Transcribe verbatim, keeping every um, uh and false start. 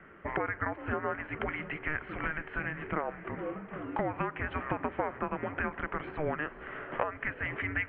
fare grosse analisi politiche sulle elezioni di Trump, cosa che è già stata fatta da molte altre persone, anche se in fin dei